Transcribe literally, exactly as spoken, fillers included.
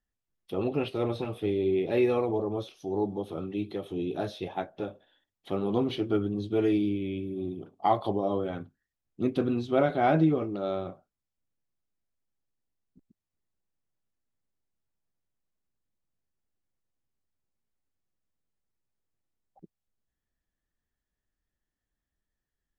فممكن اشتغل مثلا في اي دوله بره مصر، في اوروبا، في امريكا، في اسيا حتى. فالموضوع مش هيبقى بالنسبه لي عقبه قوي يعني. انت بالنسبه لك عادي ولا؟